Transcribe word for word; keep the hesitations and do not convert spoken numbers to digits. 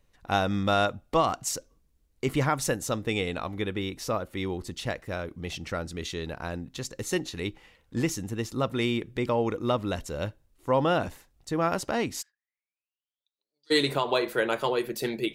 Um, uh, but if you have sent something in, I'm going to be excited for you all to check out Mission Transmission and just essentially listen to this lovely big old love letter from Earth to outer space. Really can't wait for it, and I can't wait for Tim Peake